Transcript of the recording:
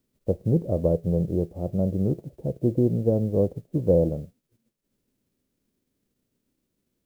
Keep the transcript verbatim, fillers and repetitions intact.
dass mitarbeitenden Ehepartnern die Möglichkeit gegeben werden sollte, zu wählen.